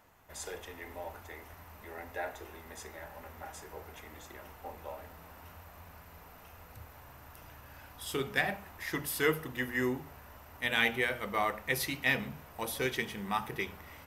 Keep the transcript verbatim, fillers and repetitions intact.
a search engine marketing, you're undoubtedly missing out on a massive opportunity online. So that should serve to give you an idea about S E M, or search engine marketing.